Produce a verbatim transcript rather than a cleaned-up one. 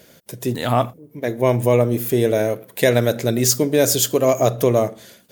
Tehát így Aha. meg van valamiféle kellemetlen ízkombináció, és akkor attól a